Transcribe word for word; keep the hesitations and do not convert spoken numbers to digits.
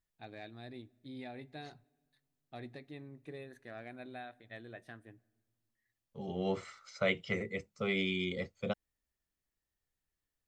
al Real Madrid. Y ahorita, ahorita ¿quién crees que va a ganar la final de la Champions? Uf, sabes que estoy esperando